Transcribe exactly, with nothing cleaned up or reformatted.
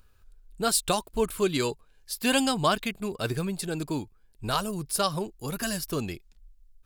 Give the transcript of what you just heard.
నా stock portfolio స్థిరంగా మార్కెట్ను అధిగమించినందుకు నాలో ఉత్సాహం ఉరకలేస్తోంది.